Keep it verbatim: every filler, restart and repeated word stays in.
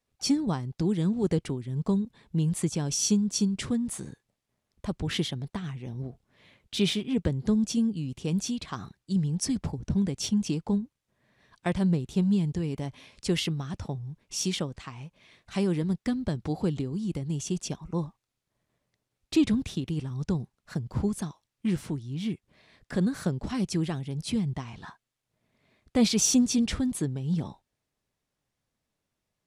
今晚读人物的主人公名字叫新津春子，他不是什么大人物，只是日本东京羽田机场一名最普通的清洁工，而他每天面对的就是马桶、洗手台，还有人们根本不会留意的那些角落。这种体力劳动很枯燥，日复一日，可能很快就让人倦怠了。但是新津春子没有。